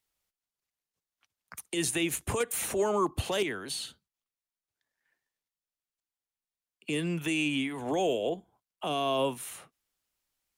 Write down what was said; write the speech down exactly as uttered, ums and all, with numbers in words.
is they've put former players in the role of